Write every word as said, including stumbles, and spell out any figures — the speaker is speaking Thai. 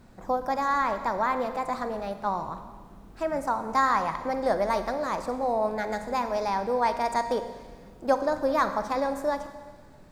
โทษก็ได้แต่ว่าเนี้ยแกจะทำยังไงต่อให้มันซ้อมได้อะมันเหลือเวลาอีกตั้งหลายชั่วโมงนั้นนักแสดงไว้แล้วด้วยแกจะติดยกเลิกทุกอย่างเพราะแค่เรื่องเสื้อ